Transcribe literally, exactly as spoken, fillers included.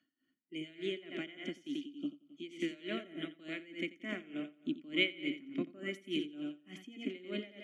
Le dolía el aparato psíquico, y ese dolor, no poder detectarlo, y por ende tampoco decirlo, hacía que le duela